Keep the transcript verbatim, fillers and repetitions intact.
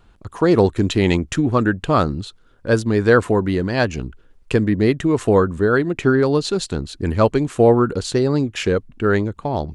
A cradle containing two hundred tons, as may therefore be imagined, can be made to afford very material assistance in helping forward a sailing ship during a calm.